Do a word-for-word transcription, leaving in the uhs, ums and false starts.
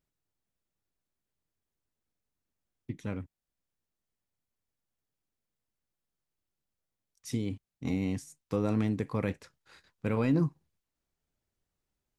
Sí, claro. Sí, es totalmente correcto. Pero bueno,